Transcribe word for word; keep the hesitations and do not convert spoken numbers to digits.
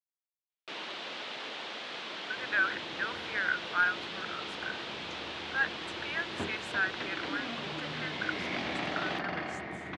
Ludo had no fear of Miles or Ozma, but to be on the safe side, we had ordered golden handcuffs placed on their wrists.